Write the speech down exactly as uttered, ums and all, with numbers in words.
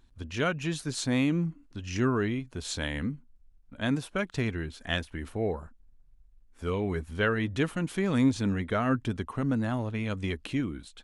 The judge is the same, the jury the same, and the spectators as before, though with very different feelings in regard to the criminality of the accused.